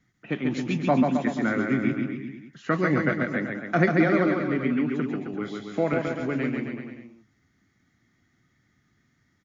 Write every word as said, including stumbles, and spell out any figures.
hitting speed bumps just now, really struggling a bit, I think. I think the other one that may be notable was Forest winning